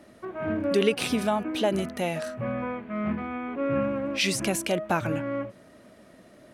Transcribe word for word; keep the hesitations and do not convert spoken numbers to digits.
de l'écrivain planétaire, jusqu'à ce qu'elle parle.